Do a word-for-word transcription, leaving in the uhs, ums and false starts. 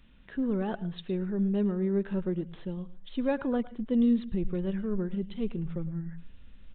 Cooler atmosphere, her memory recovered itself. She recollected the newspaper that Herbert had taken from her.